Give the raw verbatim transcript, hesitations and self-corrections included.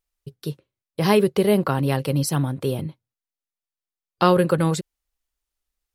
ja häivytti renkaan jälkeni saman tien. Aurinko nousi